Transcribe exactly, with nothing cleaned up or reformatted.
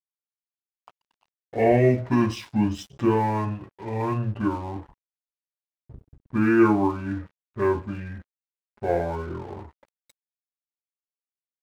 All this was done under very heavy fire.